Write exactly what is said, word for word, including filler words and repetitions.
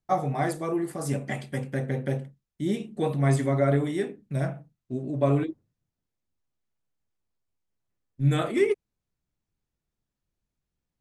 mais barulho fazia. Pec, pec, pec, pec, pec. E quanto mais devagar eu ia, né? O, o barulho. Não, e